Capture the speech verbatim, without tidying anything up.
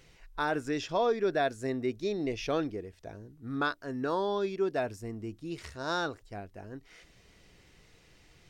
ارزش‌هایی رو در زندگی نشان گرفتن، معنایی رو در زندگی خلق کردن